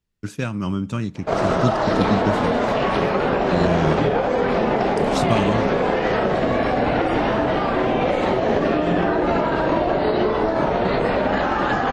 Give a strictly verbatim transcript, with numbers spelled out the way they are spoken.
le faire, mais en même temps, il y a quelque chose d'autre qui t'évite de faire. Euh, je sais pas, hein.